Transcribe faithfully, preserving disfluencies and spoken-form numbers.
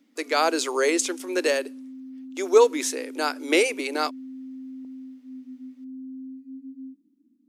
that God has raised him from the dead, you will be saved. Not maybe, not